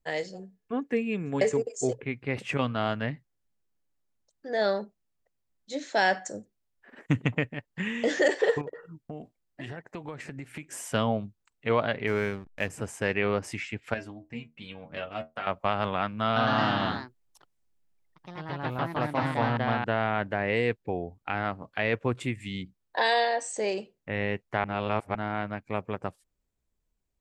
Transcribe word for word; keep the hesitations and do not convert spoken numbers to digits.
personagem. Não tem Mas muito o esse- que questionar, né? não, de fato. O- o- Já que tu gosta de ficção, eu, eu, essa série eu assisti faz um tempinho. Ela tava lá na Ah, aquela aquela plataforma plataforma da. da, da Apple, a, a Apple T V. Ah, sei. É, tá na, lá na, naquela plataforma.